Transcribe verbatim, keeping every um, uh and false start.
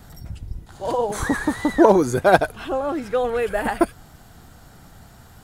Whoa. What was that? I don't know, he's going way back.